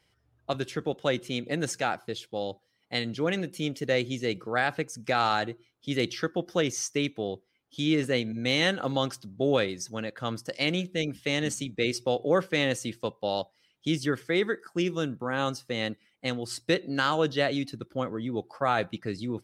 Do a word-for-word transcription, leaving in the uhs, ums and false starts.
of the Triple Play team in the Scott Fish Bowl. And joining the team today, he's a graphics god. He's a Triple Play staple. He is a man amongst boys when it comes to anything fantasy baseball or fantasy football. He's your favorite Cleveland Browns fan and will spit knowledge at you to the point where you will cry because you will